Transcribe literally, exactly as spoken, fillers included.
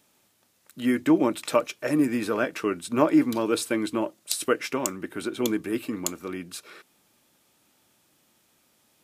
you don't want to touch any of these electrodes, not even while this thing's not switched on, because it's only breaking one of the leads.